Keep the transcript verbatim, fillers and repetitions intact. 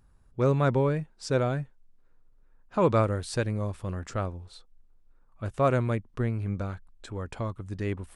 "Well, my boy," said I, "how about our setting off on our travels?" I thought I might bring him back to our talk of the day before.